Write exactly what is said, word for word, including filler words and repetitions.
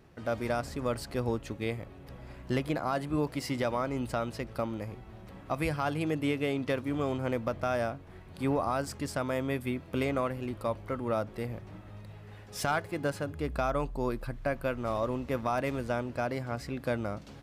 बिरासी वर्ष के हो चुके हैं, लेकिन आज भी वो किसी जवान इंसान से कम नहीं। अभी हाल ही में दिए गए इंटरव्यू में उन्होंने बताया कि वो आज के समय में भी प्लेन और हेलीकॉप्टर उड़ाते हैं। साठ के दशक के कारों को इकट्ठा करना और उनके बारे में जानकारी हासिल करना